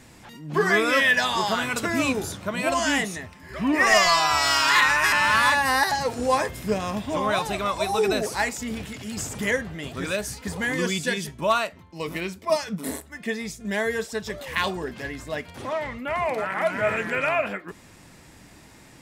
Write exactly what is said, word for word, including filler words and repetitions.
Bring Whoop. it on! We're coming out of Two, the peeps! Coming one. out of the peeps! Yeah. What the? Don't worry, I'll take him out. Wait, look at this. I see. He he scared me. Look at this. Because Mario's Luigi's such, butt. Look at his butt. Because he's Mario's such a coward that he's like, oh no, I gotta get out of here.